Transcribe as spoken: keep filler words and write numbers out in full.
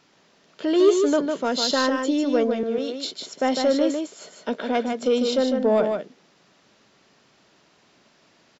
Please look for Shanti when you reach Specialists Accreditation Board.